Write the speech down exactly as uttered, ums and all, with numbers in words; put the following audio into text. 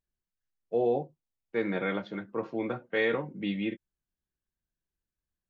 o tener relaciones profundas, pero vivir